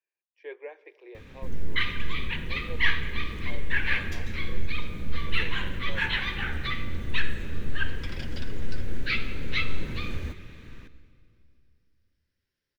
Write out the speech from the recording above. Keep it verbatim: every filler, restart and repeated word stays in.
Geographically and culturally, many of the municipalities are